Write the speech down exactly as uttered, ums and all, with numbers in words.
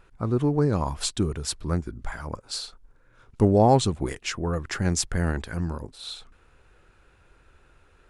A little way off stood a splendid palace, the walls of which were of transparent emeralds.